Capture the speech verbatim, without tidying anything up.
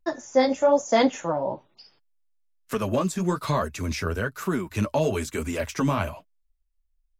Central Central. For the ones who work hard to ensure their crew can always go the extra mile.